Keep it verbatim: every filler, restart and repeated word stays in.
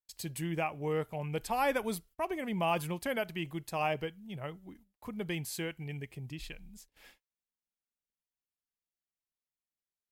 to do that work on the tyre that was probably going to be marginal. Turned out to be a good tyre, but, you know, we couldn't have been certain in the conditions.